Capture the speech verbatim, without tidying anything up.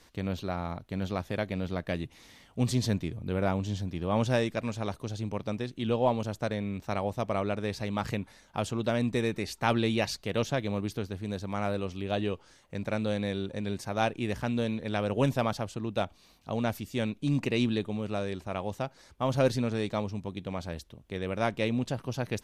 que no es la, que no es la acera, que no es la calle. Un sinsentido, de verdad, un sinsentido. Vamos a dedicarnos a las cosas importantes y luego vamos a estar en Zaragoza para hablar de esa imagen absolutamente detestable y asquerosa que hemos visto este fin de semana de los Ligallo entrando en el, en el Sadar y dejando en, en la vergüenza más absoluta a una afición increíble como es la del Zaragoza. Vamos a ver si nos dedicamos un poquito más a esto, que de verdad que hay muchas cosas que